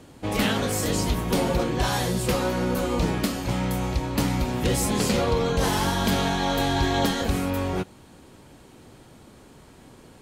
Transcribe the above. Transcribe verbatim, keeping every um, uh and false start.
Down at sixty-four, Lions Run Road. This is your life.